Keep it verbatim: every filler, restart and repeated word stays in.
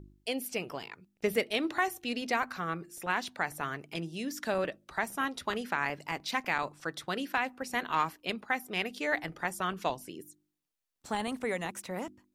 Instant glam. Visit impressbeauty.com slash presson and use code presson twenty-five at checkout for twenty-five percent off Impress manicure and press-on falsies. Planning for your next trip?